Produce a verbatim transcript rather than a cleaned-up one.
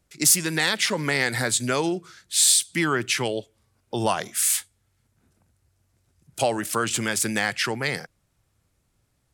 You see, the natural man has no spiritual life. Paul refers to him as the natural man.